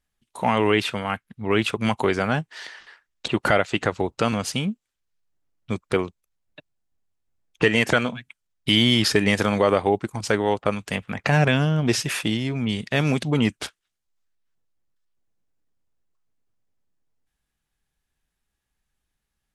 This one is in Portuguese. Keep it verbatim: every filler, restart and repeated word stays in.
Com a Rachel, Ma- Rachel alguma coisa, né? Que o cara fica voltando assim, no, pelo, que ele entra no... Isso, ele entra no guarda-roupa e consegue voltar no tempo, né? Caramba, esse filme é muito bonito.